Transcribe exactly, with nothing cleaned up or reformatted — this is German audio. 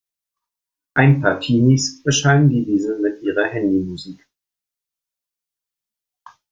Ein paar Teenies beschallen die Wiese mit ihrer Handymusik.